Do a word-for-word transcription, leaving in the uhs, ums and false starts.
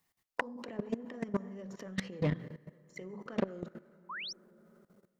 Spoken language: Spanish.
Compra-venta de moneda extranjera. Se busca reducir